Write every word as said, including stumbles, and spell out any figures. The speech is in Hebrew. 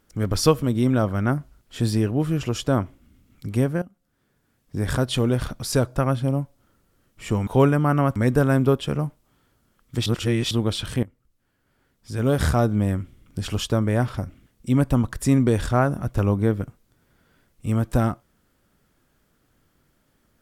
ובסוף מגיעים להבנה שזה ערבוב של שלושתם. גבר זה אחד שהולך, עושה הכתרה שלו, שהוא כל למען עומד על העמדות שלו, ושיש זוג אשכים. זה לא אחד מהם, זה שלושתם ביחד. אם אתה מקצין באחד, אתה לא גבר. אם אתה